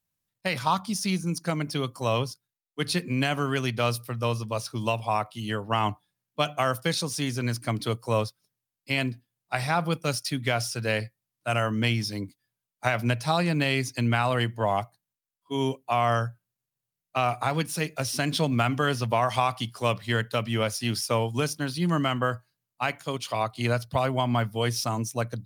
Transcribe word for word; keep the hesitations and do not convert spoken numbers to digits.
Hey, hockey season's coming to a close, which it never really does for those of us who love hockey year round. But our official season has come to a close. And I have with us two guests today that are amazing. I have Natalia Nays and Mallory Brock, who are, uh, I would say, essential members of our hockey club here at W S U. So listeners, you remember I coach hockey. That's probably why my voice sounds like a